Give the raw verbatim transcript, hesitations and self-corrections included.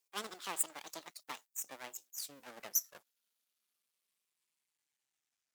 Random inheritance, but again occupied, supervising, soon overdose full.